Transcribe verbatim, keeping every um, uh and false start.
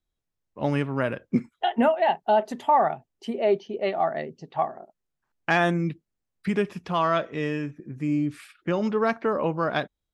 only ever read it. Uh, no, yeah, uh, Tatara, T A T A R A, Tatara. And Peter Tatara is the film director over at